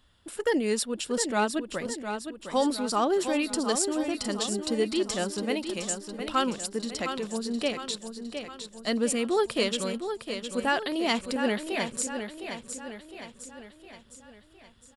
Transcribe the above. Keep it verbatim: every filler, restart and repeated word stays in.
For the news which Lestrade would bring, Holmes was always ready to listen with attention to the details of any case upon which the detective was engaged, and was able occasionally, without any active interference,